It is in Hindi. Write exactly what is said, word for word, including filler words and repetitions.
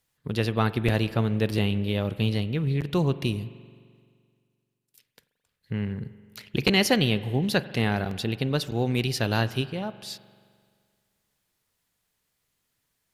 जैसे बांके बिहारी का मंदिर जाएंगे और कहीं जाएंगे, भीड़ तो होती है। हम्म लेकिन ऐसा नहीं है, घूम सकते हैं आराम से, लेकिन बस वो मेरी सलाह थी कि आप